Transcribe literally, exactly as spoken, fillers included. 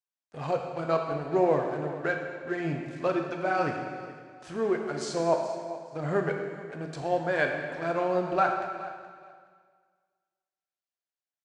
The hut went up in a roar, and a red rain flooded the valley. Through it I saw the hermit and a tall man clad all in black.